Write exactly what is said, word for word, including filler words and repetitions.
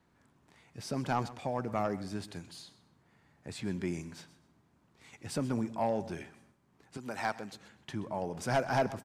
is sometimes part of our existence as human beings. It's something we all do. Something that happens to all of us. I had, I had a